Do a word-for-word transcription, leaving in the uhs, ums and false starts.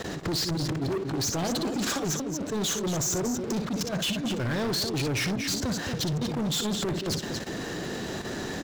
para o Estado e fazer uma transformação equitativa, né? Ou seja, justa, que dê condições para que as